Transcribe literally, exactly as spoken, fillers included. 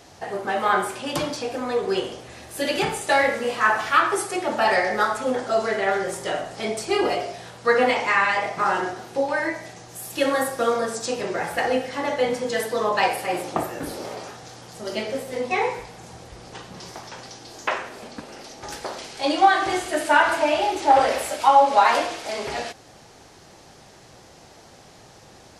with my mom's Cajun chicken linguine. So to get started, we have half a stick of butter melting over there on the stove. And to it, we're going to add um, four skinless, boneless chicken breasts that we've cut up into just little bite-sized pieces. So we'll get this in here. And you want this to saute until it's all white and